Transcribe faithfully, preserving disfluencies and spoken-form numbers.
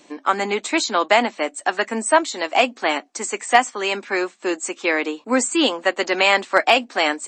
on the nutritional benefits of the consumption of eggplant to successfully improve food security. We're seeing that the demand for eggplants